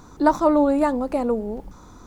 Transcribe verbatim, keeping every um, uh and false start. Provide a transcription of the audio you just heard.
แล้วเขารู้หรือยังว่าแกรู้